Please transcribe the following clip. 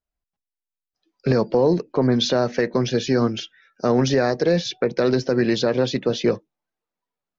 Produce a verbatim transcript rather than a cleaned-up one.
Leopold començà a fer concessions a uns i a altres per tal d'estabilitzar la situació.